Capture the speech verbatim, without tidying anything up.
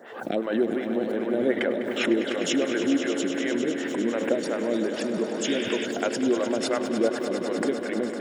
al mayor ritmo en una década. Su expansión de julio a septiembre, con una tasa anual del cinco por ciento, ha sido la más rápida para cualquier trimestre